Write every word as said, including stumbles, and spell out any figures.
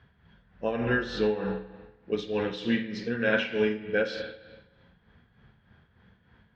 Anders Zorn was one of Sweden's internationally best